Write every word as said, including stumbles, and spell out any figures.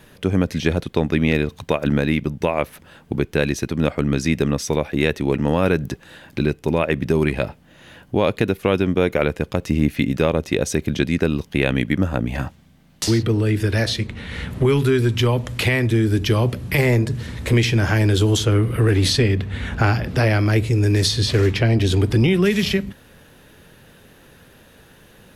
اتهمت الجهات التنظيمية للقطاع المالي بالضعف، وبالتالي ستمنح المزيد من الصلاحيات والموارد للاطلاع بدورها. وأكد فرادنبرغ على ثقته في إدارة أسيك الجديدة للقيام بمهامها. We believe that ASIC will do the job, can do the job, and Commissioner Hayne has also already said uh, they are making the necessary changes. And with the new leadership...